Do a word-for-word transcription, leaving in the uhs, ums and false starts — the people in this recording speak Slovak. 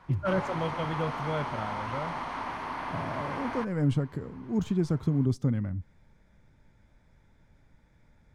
Ktoré som možno videl tvoje práve, že? No to neviem, však určite sa k tomu dostaneme.